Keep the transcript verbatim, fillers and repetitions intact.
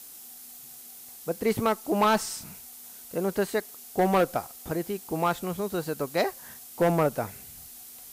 बत्रीस में कुमास तेनुं थशे कोमलता। फरीथी कुमासनुं शुं थशे तो के कोमलता।